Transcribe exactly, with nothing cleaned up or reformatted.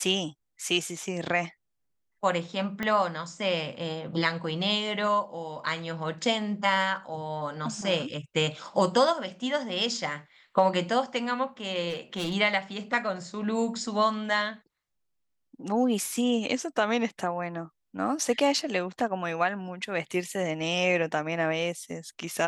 Sí, sí, sí, sí, re. Por ejemplo, no sé, eh, blanco y negro o años ochenta o no sé, Ujú. este, o todos vestidos de ella, como que todos tengamos que, que ir a la fiesta con su look, su onda. Uy, sí, eso también está bueno, ¿no? Sé que a ella le gusta como igual mucho vestirse de negro también a veces, quizás.